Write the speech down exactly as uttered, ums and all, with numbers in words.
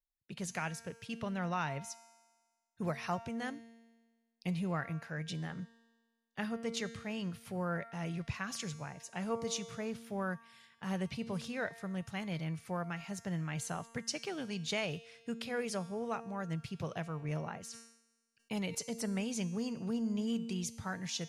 because God has put people in their lives who are helping them and who are encouraging them. I hope that you're praying for uh, your pastors' wives. I hope that you pray for uh, the people here at Firmly Planted and for my husband and myself, particularly Jay, who carries a whole lot more than people ever realize. And it's it's amazing. We we need these partnerships